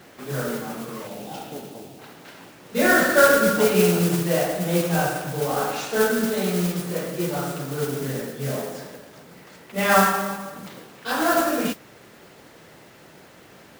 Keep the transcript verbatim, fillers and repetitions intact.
very uncomfortable. There are certain things that make us blush, certain things that give us a little bit of guilt. Now, I'm not going to be